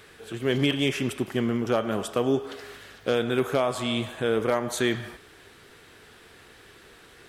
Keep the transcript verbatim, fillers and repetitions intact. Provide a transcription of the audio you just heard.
Řekněme mírnějším stupněm mimořádného stavu. Nedochází v rámci